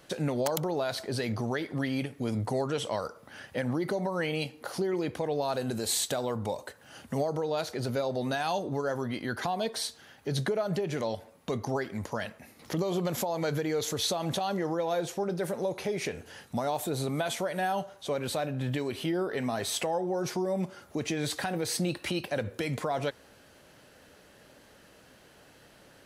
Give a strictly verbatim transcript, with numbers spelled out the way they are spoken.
Noir Burlesque is a great read with gorgeous art. Enrico Marini clearly put a lot into this stellar book. Noir Burlesque is available now wherever you get your comics. It's good on digital, but great in print. For those who've been following my videos for some time, you'll realize we're in a different location. My office is a mess right now, so I decided to do it here in my Star Wars room, which is kind of a sneak peek at a big project